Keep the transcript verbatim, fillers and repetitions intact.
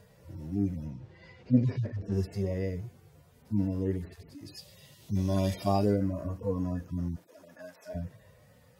He defected to the C I A in the later fifties. My father and my uncle and my, my dad's side